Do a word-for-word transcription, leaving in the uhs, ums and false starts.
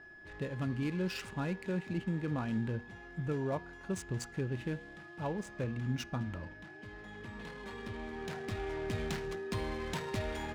der evangelisch-freikirchlichen Gemeinde The Rock Christuskirche aus Berlin-Spandau.